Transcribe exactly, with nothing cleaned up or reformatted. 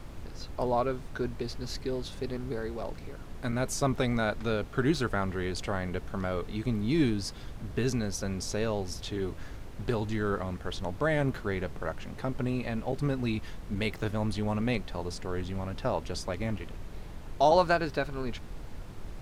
A lot of good business skills fit in very well here. And that's something that the Producer Foundry is trying to promote. You can use business and sales to build your own personal brand, create a production company, and ultimately make the films you want to make, tell the stories you want to tell, just like Angie did. All of that is definitely true.